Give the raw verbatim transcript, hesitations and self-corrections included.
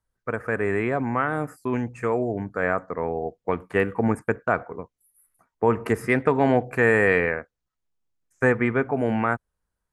Preferiría más un show, un teatro, o cualquier como espectáculo, porque siento como que se vive como más